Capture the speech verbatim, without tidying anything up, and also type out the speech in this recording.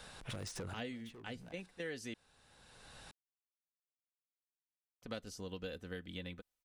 But I still have I, I think there is a... about this a little bit at the very beginning, but